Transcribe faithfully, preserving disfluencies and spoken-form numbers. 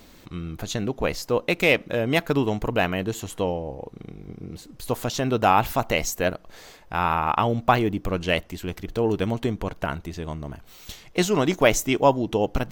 mh, facendo questo è che eh, mi è accaduto un problema, e adesso sto, mh, sto facendo da alfa tester a, a un paio di progetti sulle criptovalute molto importanti secondo me, e su uno di questi ho avuto praticamente